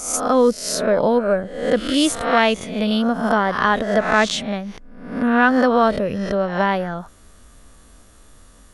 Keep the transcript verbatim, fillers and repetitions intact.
Oaths were over. The priest wiped the name of God out of the parchment and wrung the water into a vial.